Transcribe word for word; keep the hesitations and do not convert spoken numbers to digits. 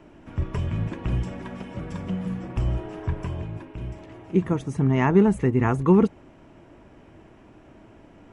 I kao što sam najavila, sledi razgovor